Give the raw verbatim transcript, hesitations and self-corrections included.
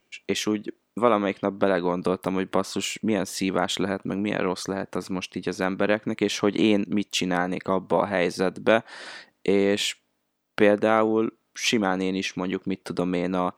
és úgy valamelyik nap belegondoltam, hogy basszus, milyen szívás lehet, meg milyen rossz lehet az most így az embereknek, és hogy én mit csinálnék abba a helyzetbe, és például simán én is mondjuk, mit tudom én, a